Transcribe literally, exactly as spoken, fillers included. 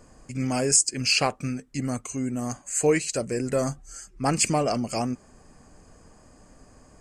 liegen meist im Schatten immergrüner, feuchter Wälder, manchmal am Rand